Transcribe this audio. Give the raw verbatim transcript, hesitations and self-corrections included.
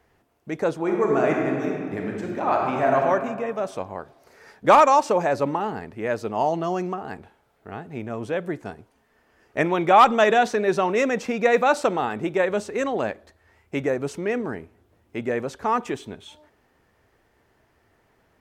Because we were made in the image of God. He had a heart, He gave us a heart. God also has a mind. He has an all-knowing mind, right? He knows everything. And when God made us in His own image, He gave us a mind. He gave us intellect. He gave us memory. He gave us consciousness.